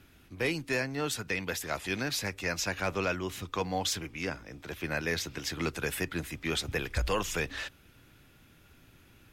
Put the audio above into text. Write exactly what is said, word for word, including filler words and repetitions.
Veinte años de investigaciones que han sacado a la luz cómo se vivía entre finales del siglo trece y principios del catorce.